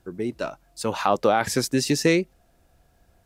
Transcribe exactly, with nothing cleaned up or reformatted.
for beta. So how to access this, you say?